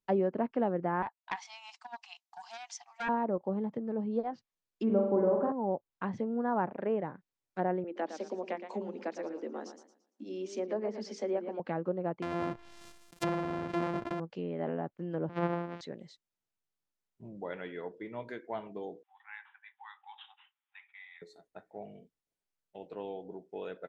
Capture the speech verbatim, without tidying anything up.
Hay otras que la verdad hacen es como que cogen el celular o cogen las tecnologías y lo colocan o hacen una barrera para limitarse como que a comunicarse con los demás. Y siento que eso sí sería como que algo negativo, como que darle a la tecnología opciones. Bueno, yo opino que cuando ocurre este tipo de cosas, de que o sea, estás con otro grupo de personas